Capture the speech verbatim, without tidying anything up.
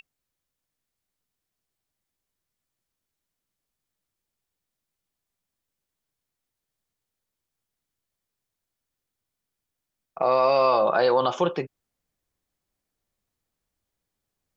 اه ايوه، نافوره.